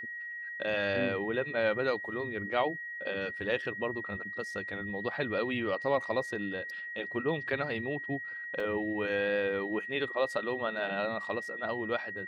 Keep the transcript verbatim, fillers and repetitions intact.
آه مم. ولما بدأوا كلهم يرجعوا آه في الآخر برضو كانت القصة، كان الموضوع حلو قوي، ويعتبر خلاص ال... يعني كلهم كانوا هيموتوا. آه و... وهنيدي خلاص قال لهم أنا أنا خلاص أنا أول واحد